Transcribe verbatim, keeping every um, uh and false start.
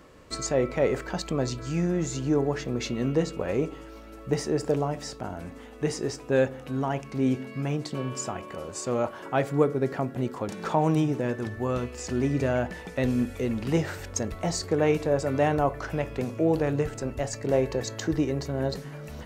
To say, okay, if customers use your washing machine in this way, this is the lifespan, this is the likely maintenance cycle. So uh, I've worked with a company called Koni. They're the world's leader in, in lifts and escalators, and they're now connecting all their lifts and escalators to the internet.